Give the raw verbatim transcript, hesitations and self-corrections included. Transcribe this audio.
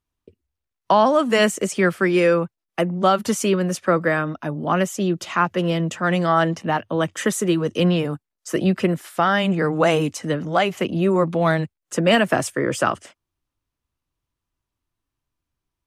All of this is here for you. I'd love to see you in this program. I want to see you tapping in, turning on to that electricity within you so that you can find your way to the life that you were born to manifest for yourself.